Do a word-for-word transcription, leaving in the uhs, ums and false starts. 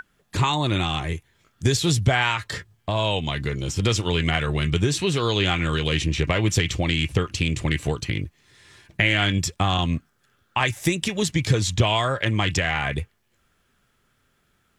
Colin and I, this was back, oh my goodness, it doesn't really matter when, but this was early on in a relationship. I would say twenty thirteen, twenty fourteen. And um, I think it was because Dar and my dad